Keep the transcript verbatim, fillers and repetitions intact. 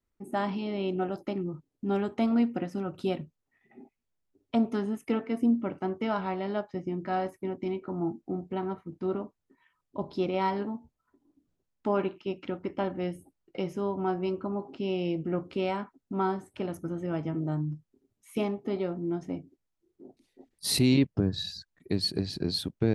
mensaje de no lo tengo, no lo tengo y por eso lo quiero. Entonces creo que es importante bajarle a la obsesión cada vez que uno tiene como un plan a futuro o quiere algo, porque creo que tal vez eso más bien como que bloquea más que las cosas se vayan dando. Siento yo, no sé. Sí, pues es, es, es súper